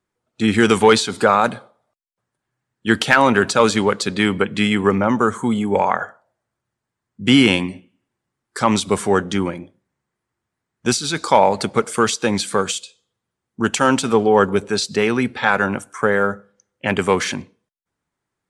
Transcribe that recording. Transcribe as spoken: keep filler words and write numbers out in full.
Do you hear the voice of God? Your calendar tells you what to do, but do you remember who you are? Being comes before doing. This is a call to put first things first. Return to the Lord with this daily pattern of prayer and devotion.